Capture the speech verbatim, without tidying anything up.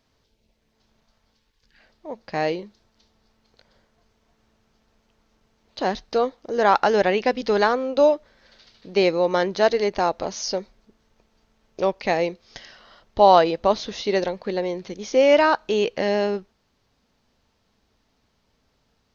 Ok, certo. Allora, allora, ricapitolando, devo mangiare le tapas. Ok. Poi posso uscire tranquillamente di sera e eh,